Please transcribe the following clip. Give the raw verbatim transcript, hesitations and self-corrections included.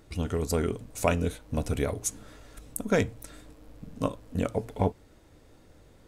różnego rodzaju fajnych materiałów. Ok, no nie op, op.